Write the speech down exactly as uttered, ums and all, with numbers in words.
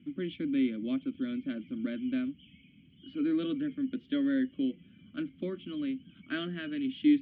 I'm pretty sure the uh, Watch of Thrones had some red in them. So they're a little different, but still very cool. Unfortunately, I don't have any shoes